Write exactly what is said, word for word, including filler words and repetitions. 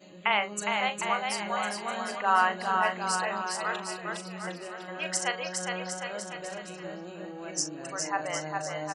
And thank once more to God who had bestowed His mercy. He extended, extended, extended, extended, extended, toward heaven, heaven.